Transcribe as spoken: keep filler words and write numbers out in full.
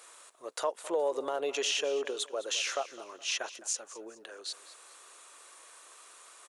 On the top floor, the manager showed us where the shrapnel had shattered several windows.